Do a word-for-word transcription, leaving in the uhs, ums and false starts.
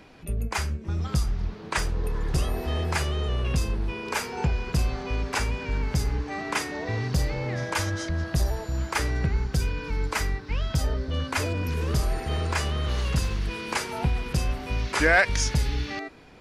Jax.